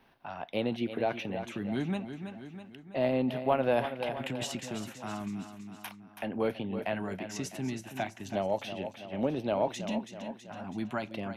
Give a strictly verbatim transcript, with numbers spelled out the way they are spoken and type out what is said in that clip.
uh, energy production and through movement. And one of the characteristics of um, and working in an anaerobic system is the fact there's no oxygen. And when there's no oxygen, uh, we break down